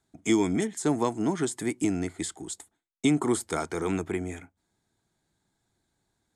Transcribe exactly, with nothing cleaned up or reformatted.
и умельцем во множестве иных искусств, инкрустатором, например.